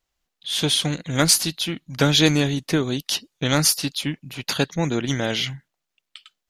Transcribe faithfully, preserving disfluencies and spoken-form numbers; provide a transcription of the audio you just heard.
Ce sont l'Institut d'ingénierie théorique et l'Institut du traitement de l'image.